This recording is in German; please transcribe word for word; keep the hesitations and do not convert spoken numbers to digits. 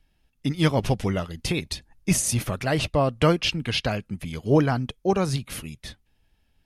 In ihrer Popularität ist sie vergleichbar deutschen Gestalten wie Roland oder Siegfried.